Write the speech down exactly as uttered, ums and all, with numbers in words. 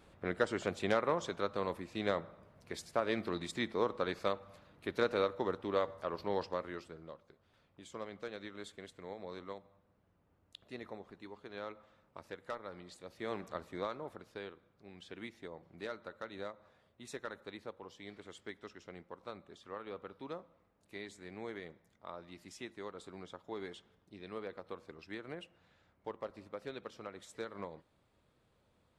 En el caso de San Chinarro, se trata de una oficina que está dentro del distrito de Hortaleza, que trata de dar cobertura a los nuevos barrios del norte. Y solamente añadirles que en este nuevo modelo tiene como objetivo general acercar la Administración al ciudadano, ofrecer un servicio de alta calidad y se caracteriza por los siguientes aspectos que son importantes. El horario de apertura, que es de nueve a diecisiete horas de lunes a jueves y de nueve a catorce los viernes, por participación de personal externo